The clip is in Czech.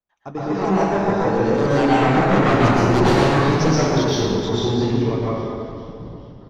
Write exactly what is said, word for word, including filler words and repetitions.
Abychom se